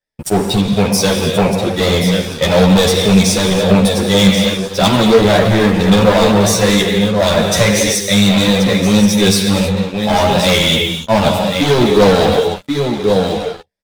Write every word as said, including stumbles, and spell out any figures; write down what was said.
fourteen point seven points per game, and Ole Miss twenty-seven points per game. So I'm going to go right here in the middle. I'm going to say uh, Texas A and M wins this one on a on a field goal. Field goal.